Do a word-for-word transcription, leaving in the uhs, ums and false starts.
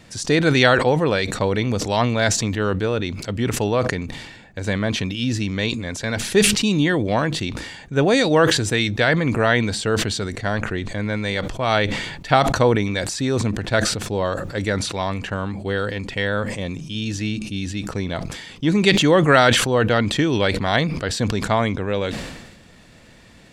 It's a state-of-the-art overlay coating with long-lasting durability, a beautiful look, and as I mentioned, easy maintenance, and a fifteen-year warranty. The way it works is they diamond grind the surface of the concrete, and then they apply top coating that seals and protects the floor against long-term wear and tear and easy, easy cleanup. You can get your garage floor done too, like mine, by simply calling Gorilla